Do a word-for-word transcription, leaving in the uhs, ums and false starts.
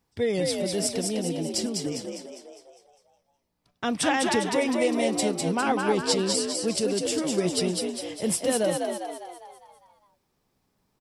experience for this community to them. I'm trying to bring them into my riches, which are the true riches, instead of